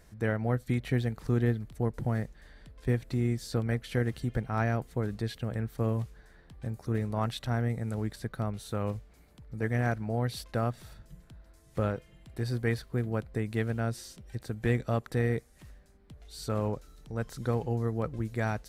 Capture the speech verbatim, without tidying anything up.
There are more features included in four point fifty, so make sure to keep an eye out for additional info, including launch timing in the weeks to come. So they're gonna add more stuff, but this is basically what they've given us. It's a big update, so let's go over what we got.